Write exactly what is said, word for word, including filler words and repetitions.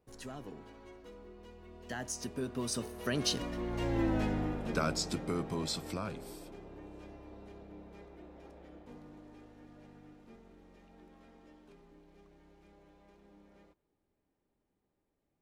Travel. That's the purpose of friendship. That's the purpose of life.